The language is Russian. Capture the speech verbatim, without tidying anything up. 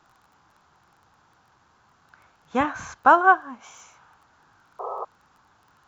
я спалась